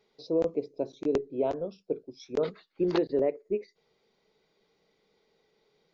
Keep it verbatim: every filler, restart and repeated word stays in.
La seua orquestració de pianos, percussions, timbres elèctrics.